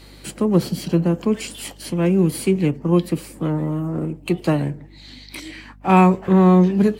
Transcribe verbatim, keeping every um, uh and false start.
чтобы сосредоточить свои усилия против э, Китая. А э,